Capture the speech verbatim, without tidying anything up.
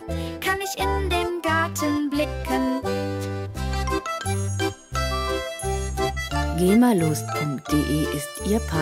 kann ich in den Garten blicken. G E M A Lust punkt de ist Ihr Partner.